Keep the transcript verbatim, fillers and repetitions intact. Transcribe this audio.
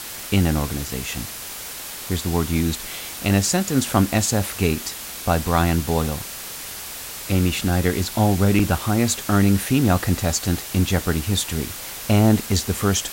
in an organization. Here's the word used in a sentence from S F Gate by Brian Boyle. Amy Schneider is already the highest earning female contestant in Jeopardy history and is the first